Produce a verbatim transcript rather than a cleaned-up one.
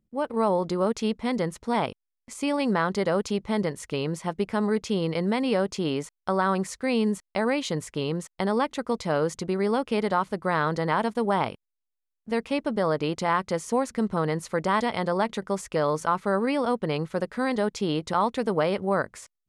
What role do O T pendants play? Ceiling-mounted O T pendant schemes have become routine in many O Ts, allowing screens, aeration schemes, and electrical tows to be relocated off the ground and out of the way. Their capability to act as source components for data and electrical skills offer a real opening for the current O T to alter the way it works.